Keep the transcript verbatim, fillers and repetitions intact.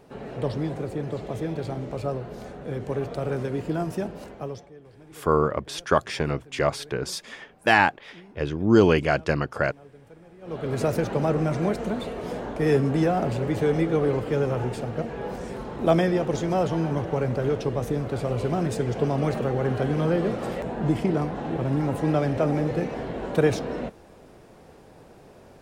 dos mil trescientos pacientes han pasado eh, por esta red de vigilancia a los que los médicos... For obstruction of justice. That has really got Democrat. Lo que les hace es tomar unas muestras que envía al Servicio de Microbiología de la Riksaka. La media aproximada son unos cuarenta y ocho pacientes a la semana y se les toma muestra a cuarenta y uno de ellos. Vigilan ahora mismo fundamentalmente tres